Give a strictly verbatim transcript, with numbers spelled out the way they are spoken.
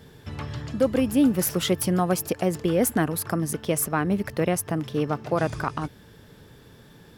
Добрый день, вы слушаете новости эс би эс на русском языке. С вами Виктория Станкеева. Коротко о